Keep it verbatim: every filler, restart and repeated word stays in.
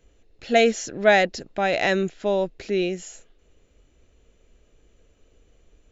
Place red by M four, please.